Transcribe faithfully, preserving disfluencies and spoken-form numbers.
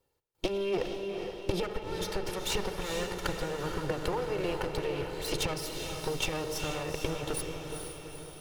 И я понимаю, что это вообще-то проект, который вы подготовили, который сейчас, получается, имеет успех.